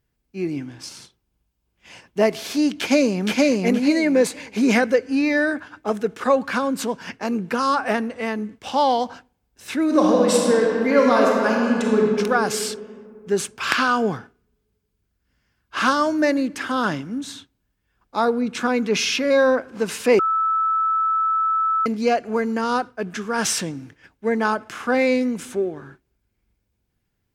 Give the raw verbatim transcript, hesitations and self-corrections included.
Eleumus. That he came, came and Eleumus, he had the ear of the proconsul, and God and, and Paul, through the Holy Spirit, realized, I need to address this power. How many times are we trying to share the faith, and yet we're not addressing, we're not praying for